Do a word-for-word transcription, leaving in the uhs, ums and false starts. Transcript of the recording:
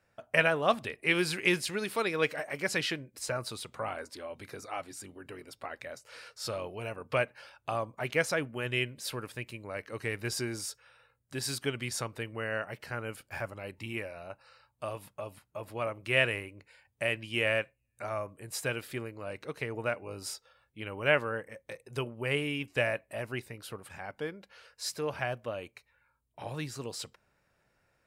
And I loved it. It was, it's really funny. Like, I, I guess I shouldn't sound so surprised, y'all, because obviously we're doing this podcast. So whatever. But um, I guess I went in sort of thinking like, okay, this is, this is going to be something where I kind of have an idea of, of, of what I'm getting. And yet um, instead of feeling like, okay, well, that was, you know, whatever, the way that everything sort of happened still had like all these little surprises.